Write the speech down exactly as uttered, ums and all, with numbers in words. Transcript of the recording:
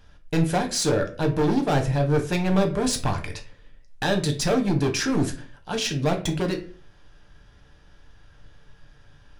In fact, sir, I believe I have the thing in my breast pocket. And to tell you the truth, I should like to get it